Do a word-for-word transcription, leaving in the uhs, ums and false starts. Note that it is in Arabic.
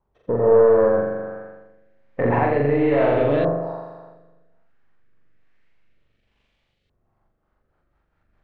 آه، الحاجة دي جماد.